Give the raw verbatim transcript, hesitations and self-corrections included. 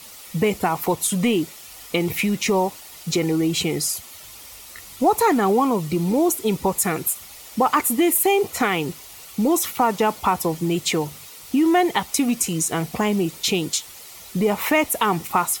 better for today and future generations. Water now one of the most important, but at the same time, most fragile part of nature. Human activities and climate change, they affect am fast